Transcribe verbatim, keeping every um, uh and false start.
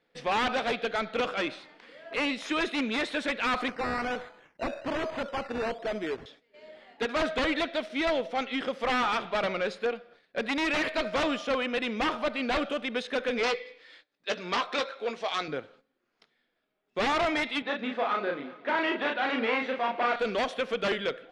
waardigheid te kan terugeis. En soos die meeste Suid-Afrikaners 'n trotse patriot kan wees. Dit was duidelik te veel van u gevra, agbare minister. Indien u regtig wou, sou u met die mag wat u nou tot die beskikking het, dit maklik kon verander. Waarom het u dit nie verander nie? Kan u dit aan die mense van Paternoster verduidelik?